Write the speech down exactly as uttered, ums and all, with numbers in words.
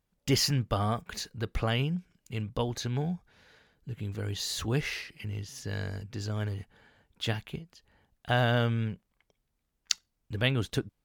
disembarked the plane in Baltimore, looking very swish in his uh, designer jacket. Um, the Bengals took